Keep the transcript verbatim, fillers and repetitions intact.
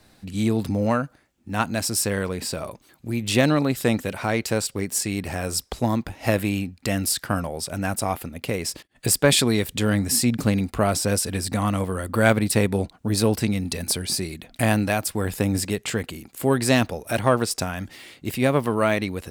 yield more? Not necessarily so. We generally think that high test weight seed has plump, heavy, dense kernels, and that's often the case, especially if during the seed cleaning process it has gone over a gravity table, resulting in denser seed. And that's where things get tricky. For example, at harvest time, if you have a variety with a